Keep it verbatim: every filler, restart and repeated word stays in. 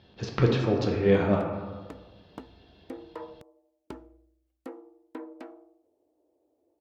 It's pitiful to hear her.